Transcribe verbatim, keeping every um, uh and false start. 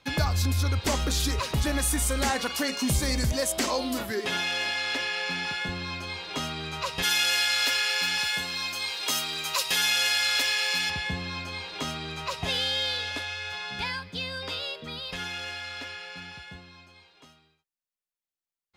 Production to the proper shit. Genesis, Elijah, Craig, Crusaders, let's get on with it.